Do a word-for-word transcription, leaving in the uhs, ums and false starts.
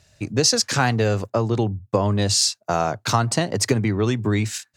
This is kind of a little bonus uh, content. It's going to be really brief.